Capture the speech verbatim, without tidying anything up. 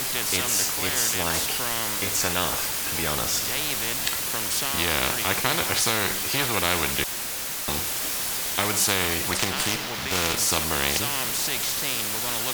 it's it's like it's enough, to be honest. Yeah, I kind of so here's what I would do. I would say we can keep the submarine.